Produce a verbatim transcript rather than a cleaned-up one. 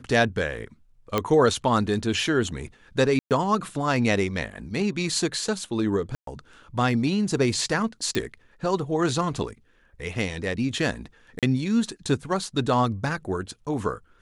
At bay. A correspondent assures me that a dog flying at a man may be successfully repelled by means of a stout stick held horizontally, a hand at each end, and used to thrust the dog backwards over,